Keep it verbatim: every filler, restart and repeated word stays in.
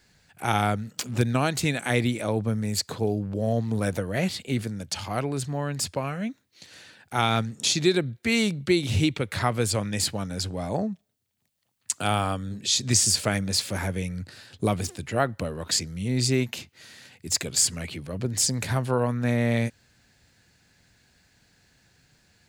Um, the nineteen eighty album is called Warm Leatherette. Even the title is more inspiring. Um, she did a big, big heap of covers on this one as well. Um, she, this is famous for having Love is the Drug by Roxy Music. It's got a Smokey Robinson cover on there.